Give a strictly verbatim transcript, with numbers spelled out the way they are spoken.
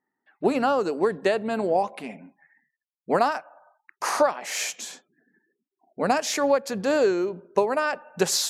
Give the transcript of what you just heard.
We know that we're dead men walking. We're not crushed. We're not sure what to do, but we're not despair.